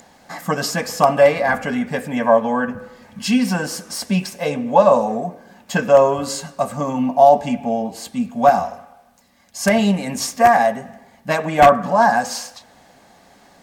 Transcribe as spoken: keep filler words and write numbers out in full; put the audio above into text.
for the sixth Sunday after the Epiphany of our Lord, Jesus speaks a woe to those of whom all people speak well, saying instead that we are blessed